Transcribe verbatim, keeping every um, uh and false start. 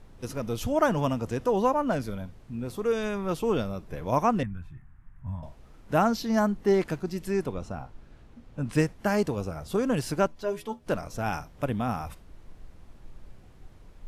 ですから将来の方なんか絶対収まらないですよね。でそれはそうじゃなくて分かんねえんだし、うん、で安心安定確実とかさ絶対とかさそういうのにすがっちゃう人ってのはさやっぱりまあ